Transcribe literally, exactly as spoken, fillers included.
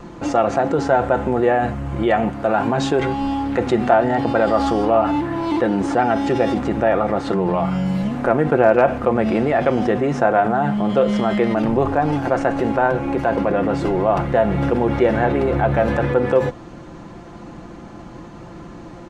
Salah satu sahabat mulia yang telah masyhur kecintaannya kepada Rasulullah dan sangat juga dicintai oleh Rasulullah. Kami berharap komik ini akan menjadi sarana untuk semakin menumbuhkan rasa cinta kita kepada Rasulullah dan kemudian hari akan terbentuk